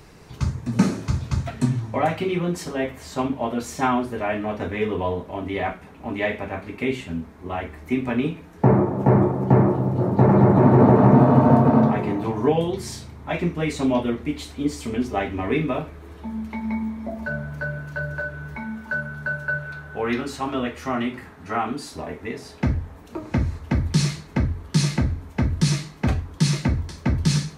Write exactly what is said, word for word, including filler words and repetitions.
Or I can even select some other sounds that are not available on the app, on the iPad application, like timpani. I can do rolls. I can play some other pitched instruments like marimba, or even some electronic drums like this.